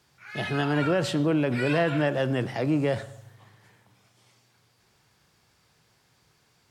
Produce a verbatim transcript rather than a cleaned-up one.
احنا ما نقدرش نقول لك بلادنا، لأن الحقيقة